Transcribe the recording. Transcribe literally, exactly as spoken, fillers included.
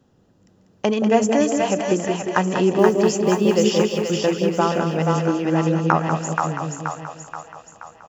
And investors have been unable to steady the ship with the rebound on Wednesday running out of steam.